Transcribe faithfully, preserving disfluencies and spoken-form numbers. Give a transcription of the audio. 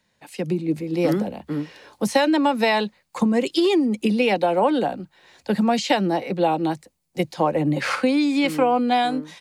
För jag vill ju bli ledare. Mm, mm. Och sen när man väl kommer in i ledarrollen, då kan man känna ibland att det tar energi ifrån mm, en. Mm.